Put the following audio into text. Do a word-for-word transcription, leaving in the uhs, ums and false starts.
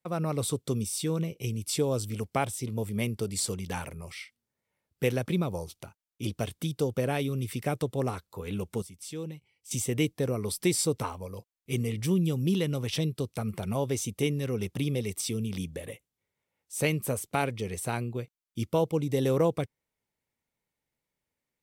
alla sottomissione e iniziò a svilupparsi il movimento di Solidarność. Per la prima volta il Partito Operaio Unificato Polacco e l'opposizione si sedettero allo stesso tavolo e nel giugno millenovecentottantanove si tennero le prime elezioni libere. Senza spargere sangue, i popoli dell'Europa